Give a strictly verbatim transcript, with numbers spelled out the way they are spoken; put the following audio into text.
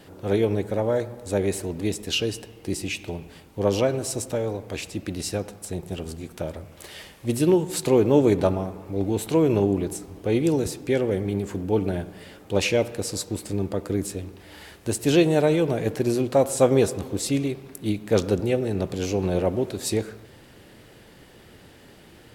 Районный каравай завесил двести шесть тысяч тонн. Урожайность составила почти пятьдесят центнеров с гектара. Введены в строй новые дома, благоустроены улицы. Появилась первая мини-футбольная площадка с искусственным покрытием. Достижение района – это результат совместных усилий и каждодневной напряженной работы всех